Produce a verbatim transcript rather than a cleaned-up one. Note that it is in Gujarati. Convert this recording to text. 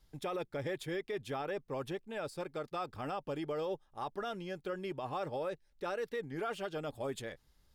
સંચાલક કહે છે કે, જ્યારે પ્રોજેક્ટને અસર કરતા ઘણા પરિબળો આપણા નિયંત્રણની બહાર હોય ત્યારે તે નિરાશાજનક હોય છે.